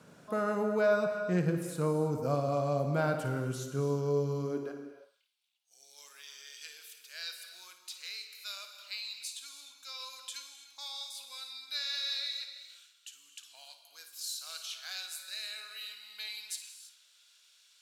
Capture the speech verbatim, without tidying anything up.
Well, if so the matter stood. Or if death would take the pains to go to Paul's one day, to talk with such as there remains,